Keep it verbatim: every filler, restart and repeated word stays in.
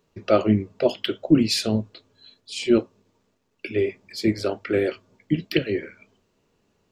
par une porte coulissante sur les exemplaires ultérieurs.